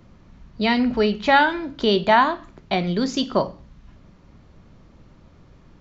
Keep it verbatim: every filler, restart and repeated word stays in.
Yan Hui Chang Kay Das and Lucy Koh